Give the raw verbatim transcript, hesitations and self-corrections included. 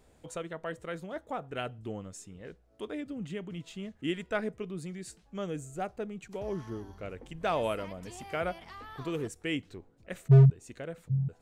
sabe que a parte de trás não é quadradona assim, é toda redondinha, bonitinha. E ele tá reproduzindo isso, mano, exatamente igual ao jogo, cara. Que da hora, mano. Esse cara, com todo respeito, é foda. Esse cara é foda.